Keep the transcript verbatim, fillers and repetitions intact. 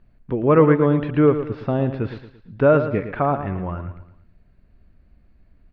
But what are we going to do if the scientist does get caught in one?